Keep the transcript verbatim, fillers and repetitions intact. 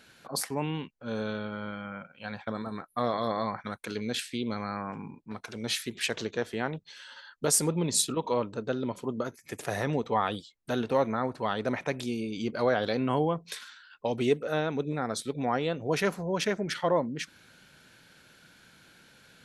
اصلا آه يعني احنا ما ما ما- اه اه اه احنا ما اتكلمناش فيه ما ما ما اتكلمناش فيه بشكل كافي يعني. بس مدمن السلوك اه ده ده اللي المفروض بقى تتفهمه وتوعيه، ده اللي تقعد معاه وتوعيه، ده محتاج ي- يبقى واعي، لان هو هو بيبقى مدمن على سلوك معين، هو شايفه هو شايفه مش حرام، مش